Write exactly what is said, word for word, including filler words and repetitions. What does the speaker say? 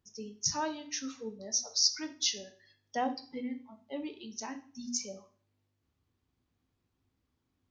the entire truthfulness of Scripture without depending on every exact detail.